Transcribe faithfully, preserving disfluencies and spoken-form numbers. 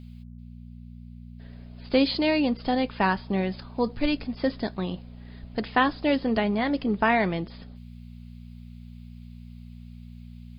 Stationary and static fasteners hold pretty consistently, but fasteners in dynamic environments